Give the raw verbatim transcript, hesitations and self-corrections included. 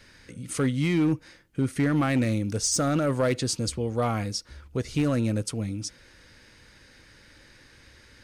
For you who fear my name, the Sun of Righteousness will rise with healing in its wings.